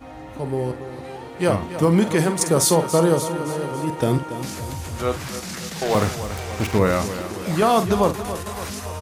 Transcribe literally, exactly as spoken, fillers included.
Och, ja, det var mycket hemska saker jag såg när jag var liten. Rött hår, förstår jag. Ja, det var